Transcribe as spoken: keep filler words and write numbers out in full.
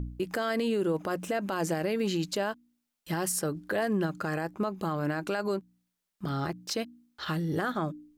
America आनी युरोपांतल्या बाजारांविशींच्या ह्या सगळ्या नकारात्मक भावनांक लागून मातशें हाल्लां हांव.